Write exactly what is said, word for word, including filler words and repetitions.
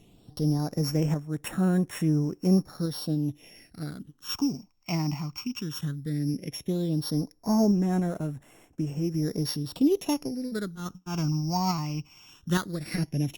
out as they have returned to in-person um, school, and how teachers have been experiencing all manner of behavior issues. Can you talk a little bit about that and why that would happen if